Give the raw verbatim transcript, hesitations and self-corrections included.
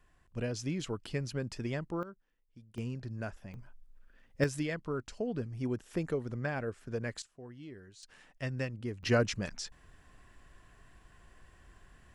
But as these were kinsmen to the emperor, he gained nothing. As the emperor told him he would think over the matter for the next four years and then give judgment.